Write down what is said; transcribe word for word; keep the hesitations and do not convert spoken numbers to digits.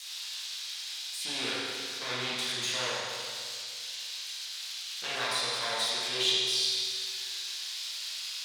fear or need to control. They also cause patience.